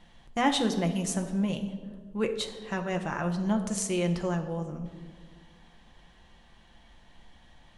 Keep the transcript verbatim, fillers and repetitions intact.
Now she was making some for me, which, however, I was not to see until I wore them.